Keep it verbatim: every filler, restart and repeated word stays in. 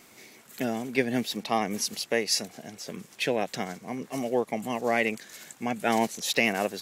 You know, I'm giving him some time and some space and, and some chill out time. I'm, I'm going to work on my writing, my balance, and staying out of his